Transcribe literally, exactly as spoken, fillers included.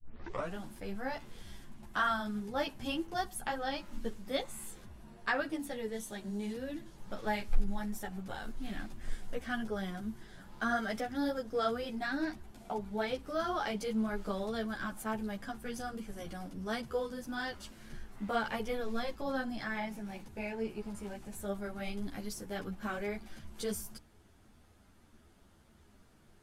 I don't favor it. Um, light pink lips I like, but this, I would consider this like nude, but like one step above, you know, they're kind of glam. Um, I definitely look glowy, not a white glow. I did more gold. I went outside of my comfort zone because I don't like gold as much. But I did a light gold on the eyes and like barely, you can see like the silver wing. I just did that with powder. Just